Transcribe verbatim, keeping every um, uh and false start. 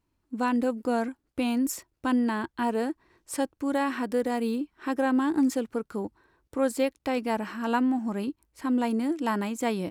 बान्धवगढ़, पेन्च, पन्ना आरो सतपुड़ा हादोरारि हाग्रामा ओनसोलफोरखौ प्र'जेक्ट टाइगार हालाम महरै सामलायनो लानाय जायो।